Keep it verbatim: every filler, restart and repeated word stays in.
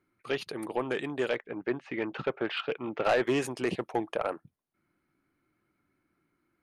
spricht im Grunde indirekt in winzigen Trippelschritten drei wesentliche Punkte an.